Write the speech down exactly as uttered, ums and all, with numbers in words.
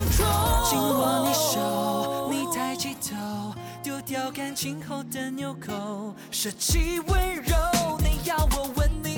紧握你手，你抬起头，丢掉感情后的纽扣，舍弃温柔。你要我吻你